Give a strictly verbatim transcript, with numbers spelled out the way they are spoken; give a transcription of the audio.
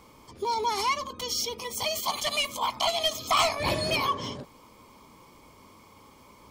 Mama, how do with this shit? Can say something to me before I throw you in this fire right now.